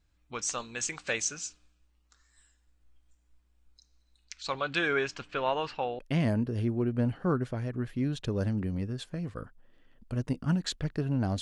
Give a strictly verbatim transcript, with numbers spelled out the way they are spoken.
with some missing faces. So what I'm going to do is to fill all those holes. And he would have been hurt if I had refused to let him do me this favor. But at the unexpected announcement,